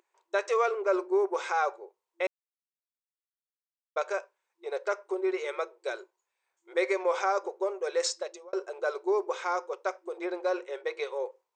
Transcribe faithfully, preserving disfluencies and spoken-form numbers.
tatewal ngal goobo haago baka ina takkodiri e maggal mbege mo haako gonɗo les tatewal ngal goobo haako takkodirngal e mbege o